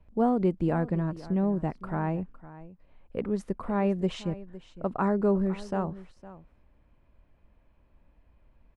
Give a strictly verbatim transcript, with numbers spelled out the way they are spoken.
Well did the Argonauts know that cry. It was the cry of the ship, of Argo herself.